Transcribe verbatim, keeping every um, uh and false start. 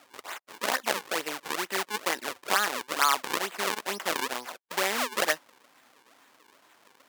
That was saving forty-three percent of time in operations and coding. Then, with a